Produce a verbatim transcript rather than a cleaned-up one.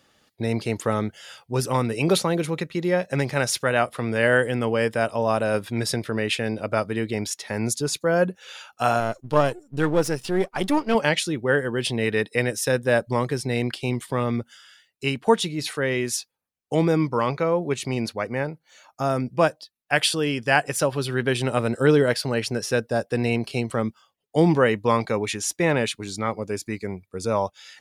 name came from was on the English language Wikipedia, and then kind of spread out from there in the way that a lot of misinformation about video games tends to spread. Uh, but there was a theory, I don't know actually where it originated, and it said that Blanca's name came from a Portuguese phrase, homem branco, which means white man. Um, but actually that itself was a revision of an earlier explanation that said that the name came from hombre blanco, which is Spanish, which is not what they speak in Brazil.